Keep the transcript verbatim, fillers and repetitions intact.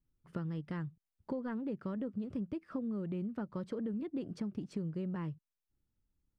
và ngày càng cố gắng để có được những thành tích không ngờ đến và có chỗ đứng nhất định trong thị trường game bài.